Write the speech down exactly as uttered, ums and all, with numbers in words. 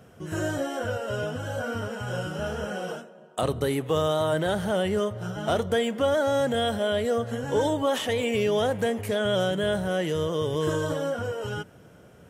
أرضي بانهايو أرضي بانهايو وبحي ودن كانهايو